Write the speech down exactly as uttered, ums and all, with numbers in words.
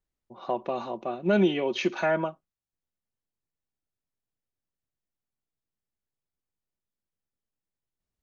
好吧，好吧，那你有去拍吗？